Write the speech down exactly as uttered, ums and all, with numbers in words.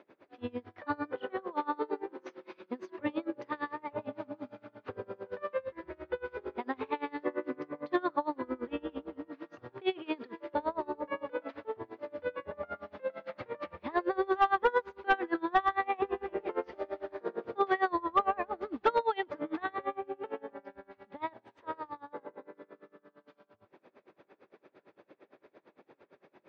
his country walls in springtime, and a hand to hold the leaves begin to fall, and the lover's burning light will warm the winter night. That's all.